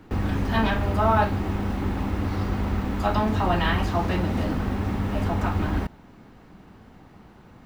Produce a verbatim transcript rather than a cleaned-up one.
ถ้างั้นก็ก็ต้องภาวนาให้เขาเป็นเหมือนเดิมให้เขากลับมา